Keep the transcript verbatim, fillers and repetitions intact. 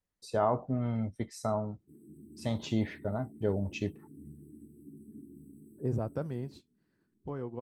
social com ficção científica, né? De algum tipo. Exatamente. Pô, eu